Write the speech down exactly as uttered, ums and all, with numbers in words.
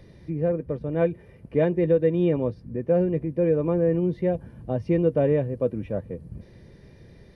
de personal que antes lo teníamos detrás de un escritorio tomando denuncia haciendo tareas de patrullaje.